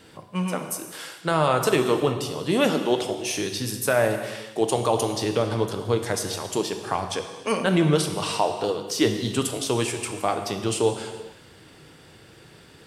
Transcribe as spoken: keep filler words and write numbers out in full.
嗯、这样子。那这里有个问题哦，因为很多同学其实在国中高中阶段他们可能会开始想要做一些 project、嗯、那你有没有什么好的建议，就从社会学出发的建议，就是说